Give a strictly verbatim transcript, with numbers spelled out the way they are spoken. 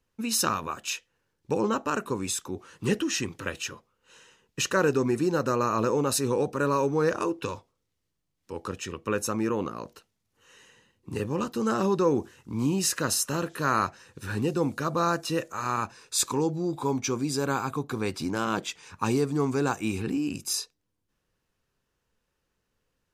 Vysávač. Bol na parkovisku. Netuším prečo. Škaredo mi vynadala, ale ona si ho oprela o moje auto. Pokrčil plecami Ronald. Nebola to náhodou nízka starká v hnedom kabáte a s klobúkom, čo vyzerá ako kvetináč a je v ňom veľa ihlíc?